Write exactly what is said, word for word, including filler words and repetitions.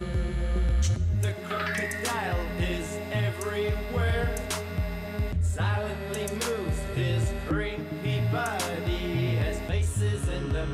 The crocodile is everywhere, silently moves his creepy body as faces in the